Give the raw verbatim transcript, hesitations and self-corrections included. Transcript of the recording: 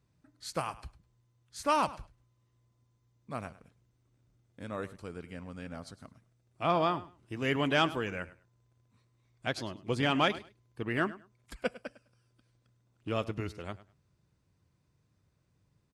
Stop. Stop. Not happening. And Ari can play that again when they announce they're coming. Oh, wow. He laid one down for you there. Excellent. Was he on mic? Could we hear him? You'll have to boost it, huh?